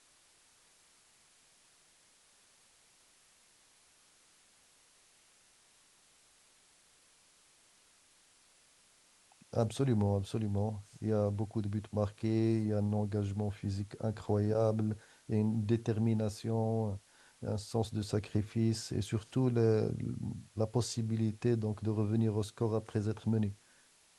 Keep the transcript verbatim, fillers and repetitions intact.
Absolument, absolument. Il y a beaucoup de buts marqués, il y a un engagement physique incroyable, il y a une détermination, un sens de sacrifice et surtout le- la possibilité donc de revenir au score après être mené.